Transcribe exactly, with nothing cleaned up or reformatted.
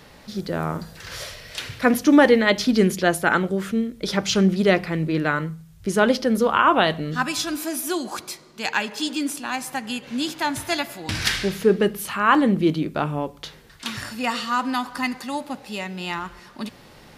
Ida, kannst du mal den I T-Dienstleister anrufen? Ich habe schon wieder kein W L A N. Wie soll ich denn so arbeiten? Habe ich schon versucht. Der I T-Dienstleister geht nicht ans Telefon. Wofür bezahlen wir die überhaupt? Ach, wir haben auch kein Klopapier mehr. Und